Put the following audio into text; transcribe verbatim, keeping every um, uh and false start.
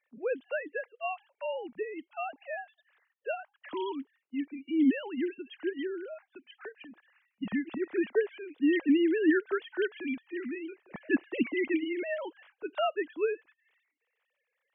website that's off all day podcast dot com. You can email your, subscri- your uh, subscriptions. Your, your prescriptions. You can email your prescriptions to me. You can email the topics list